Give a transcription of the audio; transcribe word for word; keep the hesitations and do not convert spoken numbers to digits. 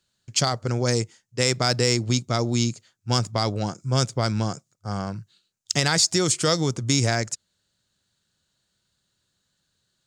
chopping away day by day, week by week, month by one, month by month. Um, and I still struggle with the B HAG.